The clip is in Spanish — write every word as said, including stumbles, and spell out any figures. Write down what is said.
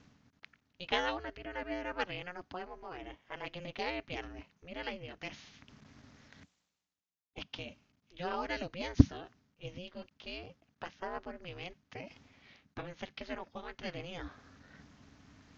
Y cada uno tira una piedra para arriba y no nos podemos mover. A la que le cae pierde. Mira la idiotez. Es que yo ahora lo pienso y digo que pasaba por mi mente para pensar que eso era un juego entretenido.